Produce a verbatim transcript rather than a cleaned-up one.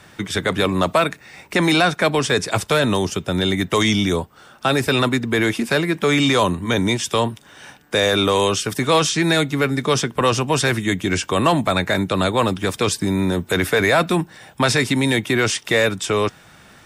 και σε κάποιο άλλο ένα πάρκ και μιλάς κάπως έτσι. Αυτό εννοούσε όταν έλεγε το ήλιο. Αν ήθελε να πει την περιοχή, θα έλεγε το ήλιον. Μένει στο τέλος. Ευτυχώς είναι ο κυβερνητικός εκπρόσωπος. Έφυγε ο κύριος Οικονόμου, πάει να κάνει τον αγώνα του και αυτό στην περιφέρειά του. Μας έχει μείνει ο κύριος Κέρτσος.